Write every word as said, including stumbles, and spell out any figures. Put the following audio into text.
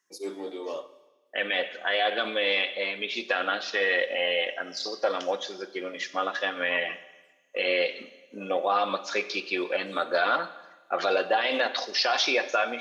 נשיאות מדומה. אמת, היה גם אה, מישהי טענה שאנסו אותה למרות שזה כאילו נשמע לכם אה, אה, נורא מצחיק כי כאילו אין מגע, אבל עדיין התחושה שהיא יצאה